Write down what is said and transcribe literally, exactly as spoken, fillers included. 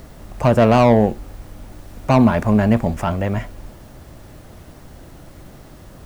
พอจะเล่าเป้าหมายพวกนั้นให้ผมฟังได้ไหม